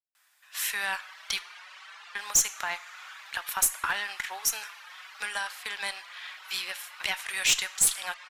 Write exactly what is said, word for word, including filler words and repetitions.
für die Musik bei, ich glaube, fast allen Rosenmüller-Filmen, wie Wer früher stirbt, ist länger.